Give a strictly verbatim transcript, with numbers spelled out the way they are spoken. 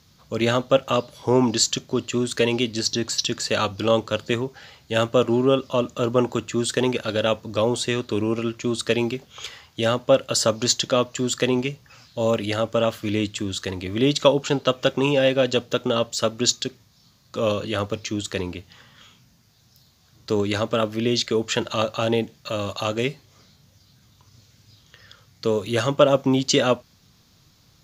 और यहाँ पर आप होम डिस्ट्रिक्ट को चूज़ करेंगे जिस डिस्ट्रिक्ट से आप बिलोंग करते हो। यहाँ पर रूरल और अर्बन को चूज़ करेंगे। अगर आप गांव से हो तो रूरल चूज़ करेंगे। यहाँ पर सब डिस्ट्रिक्ट आप चूज़ करेंगे और यहाँ पर आप विलेज चूज़ करेंगे। विलेज का ऑप्शन तब तक नहीं आएगा जब तक ना आप सब डिस्ट्रिक्ट यहाँ पर चूज़ करेंगे। तो यहाँ पर आप विलेज के ऑप्शन आ, आने आ, आ गए। तो यहाँ पर आप नीचे आप